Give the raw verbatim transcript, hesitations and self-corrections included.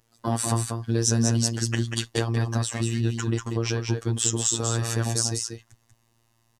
Enfin, les analyses publiques permettent un suivi de tous les projets open source référencés.